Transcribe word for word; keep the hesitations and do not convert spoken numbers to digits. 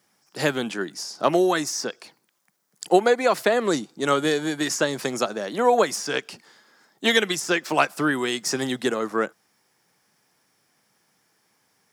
have injuries. I'm always sick. Or maybe our family, you know, they're, they're saying things like that. You're always sick. You're going to be sick for like three weeks and then you get over it.